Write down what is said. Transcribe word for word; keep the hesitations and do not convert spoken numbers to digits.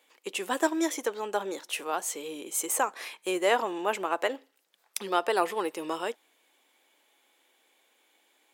et tu vas dormir si t'as besoin de dormir, tu vois, c'est, c'est ça. Et d'ailleurs, moi je me rappelle, je me rappelle un jour on était au Maroc,